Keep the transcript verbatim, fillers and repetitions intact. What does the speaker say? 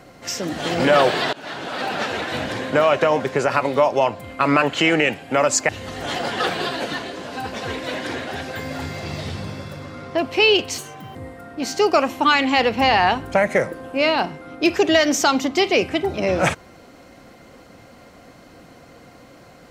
something? No. No, I don't, because I haven't got one. I'm Mancunian, not a scat. So, Pete, you've still got a fine head of hair. Thank you. Yeah. You could lend some to Diddy, couldn't you?